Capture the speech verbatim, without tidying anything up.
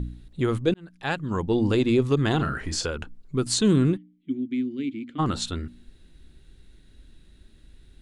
"You have been an admirable lady of the manor," he said, "but soon you will be Lady Coniston."